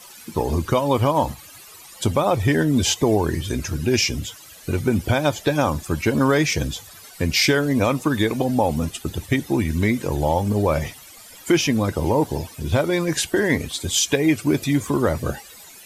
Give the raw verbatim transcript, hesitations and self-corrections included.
people who call it home. It's about hearing the stories and traditions that have been passed down for generations and sharing unforgettable moments with the people you meet along the way. Fishing like a local is having an experience that stays with you forever.